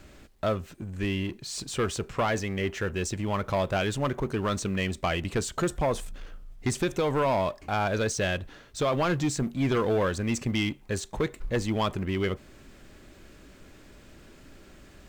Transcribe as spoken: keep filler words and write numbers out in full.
of the s- sort of surprising nature of this, if you want to call it that. I just want to quickly run some names by you because Chris Paul's f- he's fifth overall, uh, as I said. So I want to do some either ors, and these can be as quick as you want them to be. We have a